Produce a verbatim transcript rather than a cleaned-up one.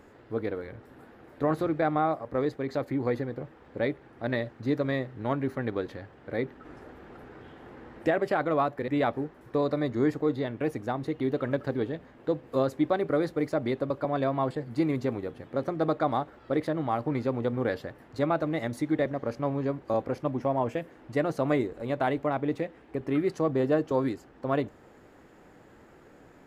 વગેરે વગેરે. ત્રણસો રૂપિયામાં પ્રવેશ પરીક્ષા ફી હોય છે મિત્રો, રાઈટ, અને જે તમે નોન રિફંડેબલ છે, રાઈટ. ત્યાર પછી આગળ વાત કરીએ આપણું તો તમે જોઈ શકો જે એન્ટ્રન્સ એક્ઝામ છે કેવી રીતે કન્ડક્ટ થતી હોય છે. તો સ્પીપાની પ્રવેશ પરીક્ષા બે તબક્કામાં લેવામાં આવશે, જે નીચે મુજબ છે. પ્રથમ તબક્કામાં પરીક્ષાનું માળખું નીચે મુજબનું રહેશે, જેમાં તમને એમસીક્યુ ટાઈપના પ્રશ્નો મુજબ પ્રશ્નો પૂછવામાં આવશે, જેનો સમય અહીંયા તારીખ પણ આપેલી છે કે ત્રેવીસ છ બે હજાર ચોવીસ તમારી